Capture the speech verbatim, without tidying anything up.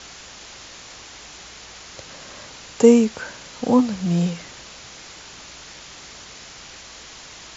тейк он ми